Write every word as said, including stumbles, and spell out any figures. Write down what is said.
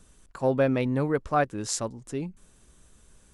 Colbert made no reply to this subtlety.